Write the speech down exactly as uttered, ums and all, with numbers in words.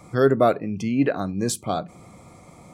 Heard about Indeed on this pod.